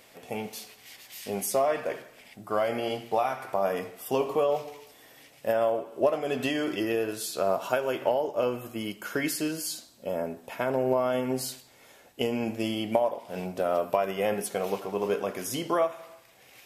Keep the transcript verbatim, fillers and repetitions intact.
paint inside, that grimy black by Floquil. Now what I'm going to do is uh, highlight all of the creases and panel lines in the model, and uh, by the end it's going to look a little bit like a zebra.